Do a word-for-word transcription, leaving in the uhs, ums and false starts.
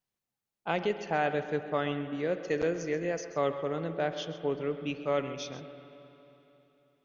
اگه تعرفه پایین بیاد تعداد زیادی از کارکنان بخش خودرو بیکار میشن.